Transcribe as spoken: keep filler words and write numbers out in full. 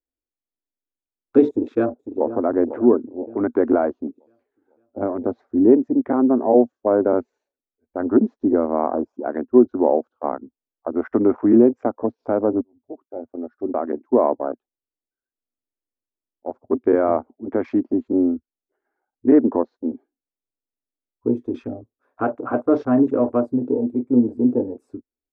Richtig, ja. Also auch von Agenturen und dergleichen. Äh, und das Freelancing kam dann auf, weil das dann günstiger war, als die Agentur zu beauftragen. Also Stunde Freelancer kostet teilweise einen Bruchteil von einer Stunde Agenturarbeit. Aufgrund der unterschiedlichen Nebenkosten. Richtig, ja. Hat, hat wahrscheinlich auch was mit der Entwicklung des Internets zu